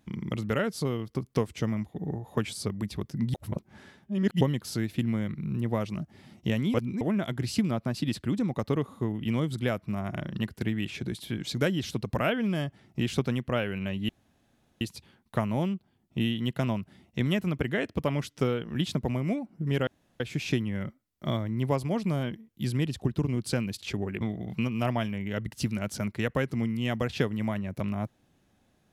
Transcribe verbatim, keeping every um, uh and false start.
разбираются в то, в чем им хочется быть вот гиком. Комиксы, фильмы, неважно. И они довольно агрессивно относились к людям, у которых иной взгляд на некоторые вещи. То есть всегда есть что-то правильное, есть что-то неправильное. Есть канон и не канон. И меня это напрягает, потому что лично по моему мироощущению невозможно измерить культурную ценность чего-либо нормальной объективной оценкой. Я поэтому не обращаю внимания там на